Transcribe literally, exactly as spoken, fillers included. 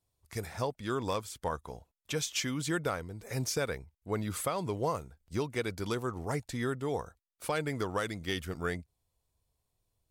can help your love sparkle. Just choose your diamond and setting. When you've found the one, you'll get it delivered right to your door. Finding the right engagement ring